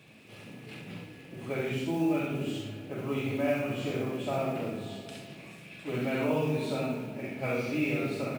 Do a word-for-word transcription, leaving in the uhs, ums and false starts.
Ευχαριστούμε τους ευλογημένους ιεροσάβτες που εμερόντισαν εν καρδίας